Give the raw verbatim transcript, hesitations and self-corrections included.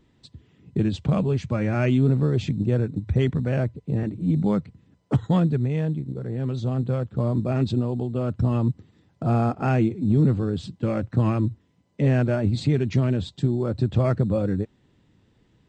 It is published by iUniverse. You can get it in paperback and ebook on demand. You can go to Amazon dot com, Barnes and Noble dot com, uh, i universe dot com, and uh, he's here to join us to uh, to talk about it.